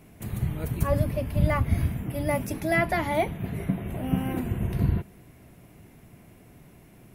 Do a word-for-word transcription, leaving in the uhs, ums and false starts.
आजू के किला किला चिकलाता है।